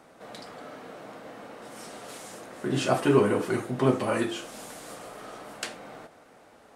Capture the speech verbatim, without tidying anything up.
Vidíš, after oil, je úplně pajec.